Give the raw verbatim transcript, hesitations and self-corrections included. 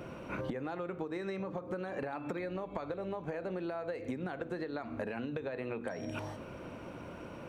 എന്നാൽ ഒരു പുതിയ നിയമഭക്തന് രാത്രിയെന്നോ പകലെന്നോ ഭേദമില്ലാതെ ഇന്ന് അടുത്ത് ചെല്ലാം രണ്ട് കാര്യങ്ങൾക്കായി.